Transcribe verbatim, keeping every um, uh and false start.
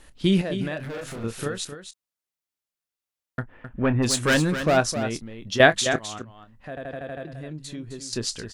He had met her for the first when his friend and classmate, Jack Strawn, had added him to his sister.